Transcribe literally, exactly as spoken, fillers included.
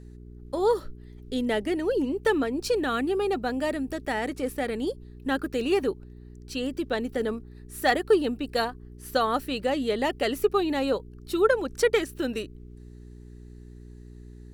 ఓహ్! ఈ నగను ఇంత మంచి నాణ్యమైన బంగారంతో తయారు చేస్తారని నాకు తెలియదు. చేతిపనితనం, సరకు ఎంపిక సాఫీగా ఎలా కలిసిపోయినాయో చూడ ముచ్చటేస్తుంది.